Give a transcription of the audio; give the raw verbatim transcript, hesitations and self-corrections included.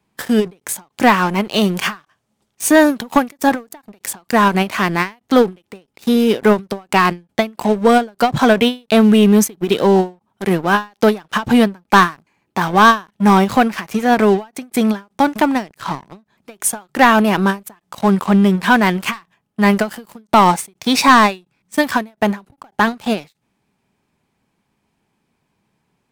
คือเด็กสอกราวนั่นเองค่ะซึ่งทุกคนก็จะรู้จักเด็กสอกราวในฐานะกลุ่มเด็กๆที่รวมตัวกันเต้น cover แล้วก็ parody เอ็ม วี music video หรือว่าตัวอย่างภาพยนตร์ต่างๆแต่ว่าน้อยคนค่ะที่จะรู้ว่าจริงๆแล้วต้นกำเนิดของเด็กสอกราวเนี่ยมาจากคนคนหนึ่งเท่านั้นค่ะนั่นก็คือคุณต่อสิทธิชัยซึ่งเขาเนี่ยเป็นทั้งผู้ก่อตั้งเพจ